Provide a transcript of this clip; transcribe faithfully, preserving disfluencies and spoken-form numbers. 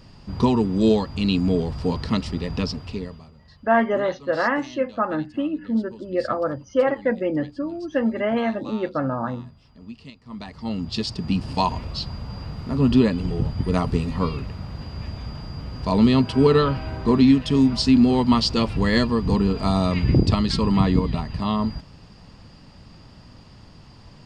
go to war anymore for a country that doesn't care about us. Bij de restauratie van een vierhonderd jaar oude kerk binnen duizend graven iepenlaaien. And we can't come back home just to be fathers. I'm not going to do that anymore without being heard. Follow me on Twitter. Go to YouTube. See more of my stuff wherever. Go to um, Tommy Sotomayor dot com.